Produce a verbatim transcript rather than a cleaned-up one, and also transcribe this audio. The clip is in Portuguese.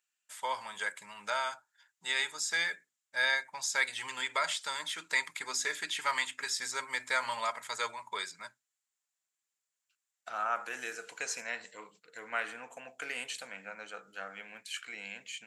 forma, onde é que não dá. E aí você é, consegue diminuir bastante o tempo que você efetivamente precisa meter a mão lá para fazer alguma coisa, né? Ah, beleza. Porque assim, né, eu, eu imagino como cliente também, já, né, já, já vi muitos clientes